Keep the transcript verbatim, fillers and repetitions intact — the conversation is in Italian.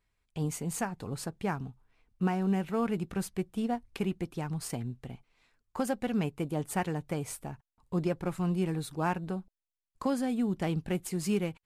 È insensato, lo sappiamo, ma è un errore di prospettiva che ripetiamo sempre. Cosa permette di alzare la testa o di approfondire lo sguardo? Cosa aiuta a impreziosire